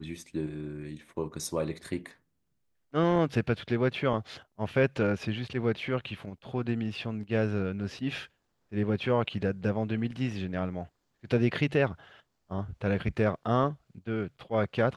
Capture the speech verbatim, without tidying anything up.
Juste le, il faut que ce soit électrique. Non, c'est pas toutes les voitures, hein. En fait, euh, c'est juste les voitures qui font trop d'émissions de gaz euh, nocifs. C'est les voitures qui datent d'avant deux mille dix généralement. Parce que tu as des critères, hein. Tu as la critère un, deux, trois, quatre.